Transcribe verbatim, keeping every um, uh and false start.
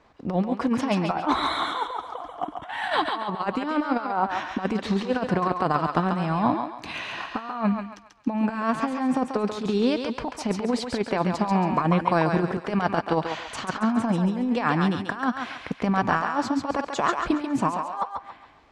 너무 큰 차이인가요? 아, 마디 하나가 마디 두 개가 들어갔다 나갔다 하네요. 아, 뭔가 살면서 또 길이 또 폭 재보고 싶을 때 엄청 많을 거예요. 그리고 그때마다 또 자가 항상 있는 게 아니니까 그때마다 손바닥 쫙 펴면서